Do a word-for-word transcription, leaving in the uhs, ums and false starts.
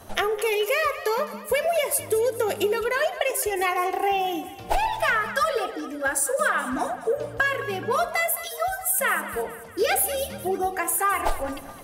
Aunque el gato fue muy astuto y logró impresionar al rey. El gato le pidió a su amo un par de botas y un saco, y así pudo cazar con